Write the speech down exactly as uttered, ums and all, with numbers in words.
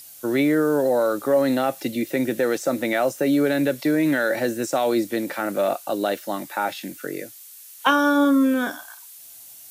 career or growing up, did you think that there was something else that you would end up doing, or has this always been kind of a, a lifelong passion for you? Um,